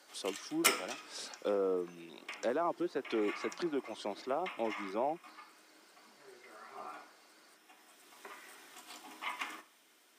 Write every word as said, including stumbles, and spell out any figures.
soul food, voilà. Euh, elle a un peu cette, cette prise de conscience-là en se disant